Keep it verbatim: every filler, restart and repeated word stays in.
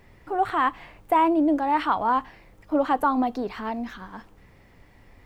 คุณลูกค้าแจ้งนิดนึงก็ได้ค่ะว่าคุณลูกค้าจองมากี่ท่านคะ